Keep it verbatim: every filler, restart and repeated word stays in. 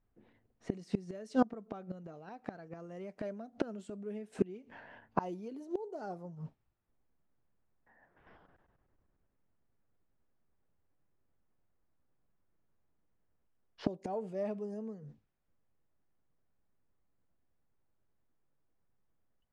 Se eles fizessem uma propaganda lá, cara, a galera ia cair matando sobre o refri. Aí eles mudavam, mano. Soltar o verbo, né, mano?